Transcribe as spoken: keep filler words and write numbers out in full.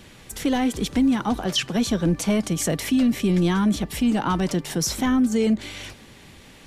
Vielleicht, ich bin ja auch als Sprecherin tätig seit vielen, vielen Jahren. Ich habe viel gearbeitet fürs Fernsehen.